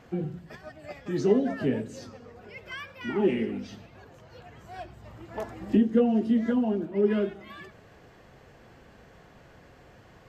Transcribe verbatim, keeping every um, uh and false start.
These old kids, my age. Keep going, keep going. Oh, we got